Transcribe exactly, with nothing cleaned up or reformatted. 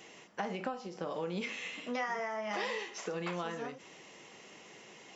as in cause she's the only yeah yeah yeah she's the only one with